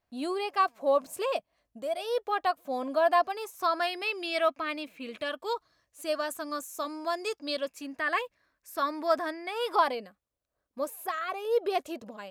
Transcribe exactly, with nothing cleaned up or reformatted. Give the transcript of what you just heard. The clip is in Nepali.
युरेका फोर्ब्सले धेरै पटक फोन गर्दा पनि समयमै मेरो पानी फिल्टरको सेवासँग सम्बन्धित मेरो चिन्तालाई सम्बोधन नै गरेन। म साह्रै व्यथित भएँ।